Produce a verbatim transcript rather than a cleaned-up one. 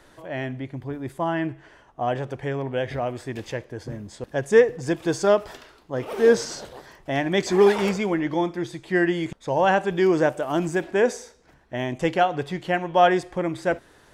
and be completely fine. Uh, I just have to pay a little bit extra, obviously, to check this in. So that's it. Zip this up like this, and it makes it really easy when you're going through security. So all I have to do is I have to unzip this and take out the two camera bodies, put them separate.